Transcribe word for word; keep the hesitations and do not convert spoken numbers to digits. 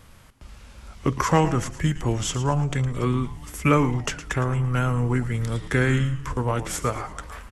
A crowd of people surrounding a float carrying men waving a gay pride flag.